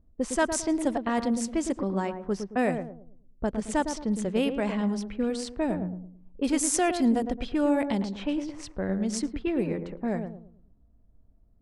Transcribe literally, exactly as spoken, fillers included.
The substance of Adam's physical life was earth, but the substance of Abraham was pure sperm. It is certain that the pure and chaste sperm is superior to earth.